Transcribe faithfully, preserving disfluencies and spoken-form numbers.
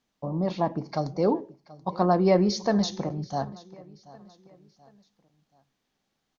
més ràpid que el teu o que l'havia vista més prompte?